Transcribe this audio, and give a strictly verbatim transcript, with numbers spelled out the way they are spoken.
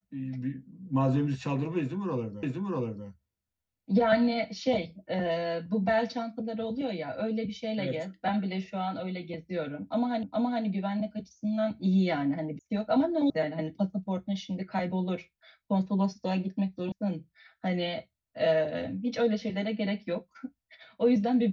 Bir malzememizi çaldırmayız değil mi oralarda? Değil mi oralarda? Yani şey, e, bu bel çantaları oluyor ya, öyle bir şeyle Evet. gez. Ben bile şu an öyle geziyorum. Ama hani ama hani güvenlik açısından iyi yani. Hani bir şey yok ama ne olur yani hani pasaportun şimdi kaybolur. Konsolosluğa gitmek zorundasın. Hani e, hiç öyle şeylere gerek yok. O yüzden bir